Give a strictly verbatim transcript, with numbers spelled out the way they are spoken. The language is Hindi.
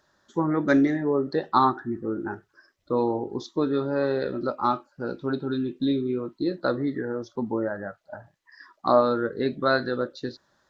उसको हम लोग गन्ने में बोलते हैं आँख निकलना। तो उसको जो है मतलब आँख थोड़ी थोड़ी निकली हुई होती है, तभी जो है उसको बोया जाता है। और एक बार जब अच्छे से